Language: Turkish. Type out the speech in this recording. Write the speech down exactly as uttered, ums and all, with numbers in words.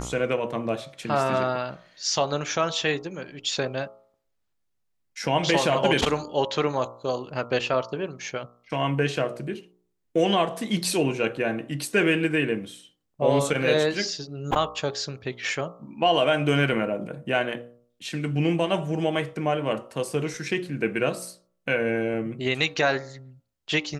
Bu sene de vatandaşlık için isteyecek. Ha, sanırım şu an şey değil mi? üç sene Şu an beş sonra artı bir. oturum oturum hakkı al. Ha, beş artı bir mi şu an? Şu an beş artı bir. on artı X olacak yani. X de belli değil henüz. on O seneye e, çıkacak. siz ne yapacaksın peki şu an? Valla ben dönerim herhalde. Yani şimdi bunun bana vurmama ihtimali var. Tasarı şu şekilde biraz. Ee, Yeni gelecek